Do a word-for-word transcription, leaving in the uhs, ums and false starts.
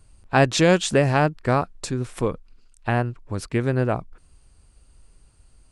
I judged they had got to the foot, and was giving it up.